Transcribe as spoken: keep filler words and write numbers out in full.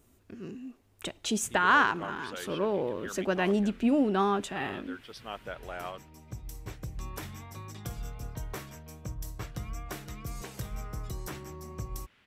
Mhmm, cioè ci You know, sta, the ma conversation, you can solo hear se me guadagni di talking. più, no, Uh, cioè they're just not that loud.